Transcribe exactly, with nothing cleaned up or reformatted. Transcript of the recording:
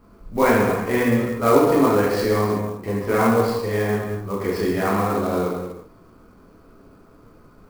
Bueno, en la última lección entramos en lo que se llama la